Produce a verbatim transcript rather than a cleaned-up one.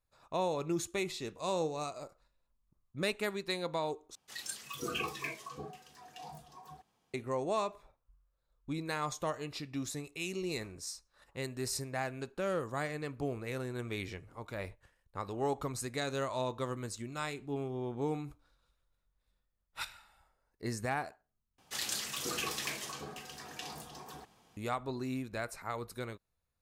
Oh, a new spaceship. Oh, uh, make everything about... They grow up, we now start introducing aliens and this and that and the third, right? And then boom, the alien invasion. Okay, now the world comes together, all governments unite, boom, boom, boom, boom. Is that... Do y'all believe that's how it's gonna...